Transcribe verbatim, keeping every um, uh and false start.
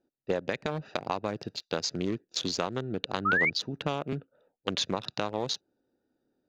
Der Bäcker verarbeitet das Mehl zusammen mit anderen Zutaten und macht daraus